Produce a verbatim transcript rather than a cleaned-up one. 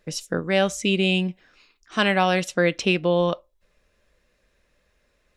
for rail seating, one hundred dollars for a table.